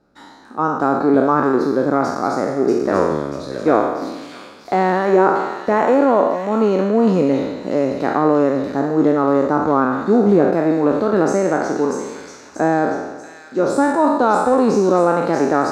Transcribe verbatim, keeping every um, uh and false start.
antaa kyllä mahdollisuudet raskaaseen huvitteluun. Joo. Ja tämä ero moniin muihin ehkä alojen tai muiden alojen tapaan juhlia kävi mulle todella selväksi, kun ää, jossain kohtaa poliisiuralla ne kävi taas